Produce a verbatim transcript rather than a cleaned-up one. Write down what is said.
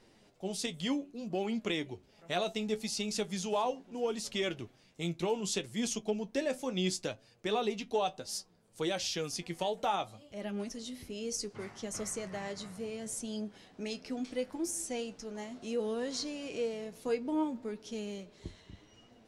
Conseguiu um bom emprego. Ela tem deficiência visual no olho esquerdo. Entrou no serviço como telefonista, pela lei de cotas. Foi a chance que faltava. Era muito difícil porque a sociedade vê assim meio que um preconceito, né? E hoje eh, foi bom porque